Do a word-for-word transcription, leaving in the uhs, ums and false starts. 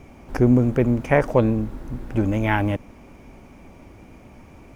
คือมึงเป็นแค่คนอยู่ในงานเนี่ย